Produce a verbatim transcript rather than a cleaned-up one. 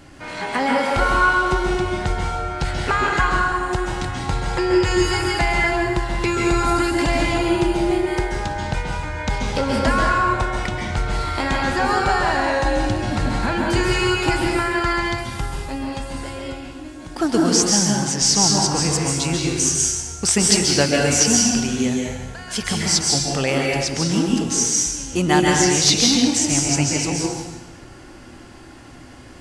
Quando gostamos e somos correspondidos, o sentido da vida se amplia, ficamos completos, bonitos, e nada existe que não pensemos em resolver.